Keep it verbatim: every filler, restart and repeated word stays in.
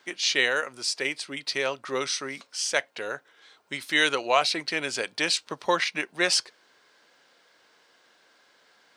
share of the state's retail grocery sector. We fear that Washington is at disproportionate risk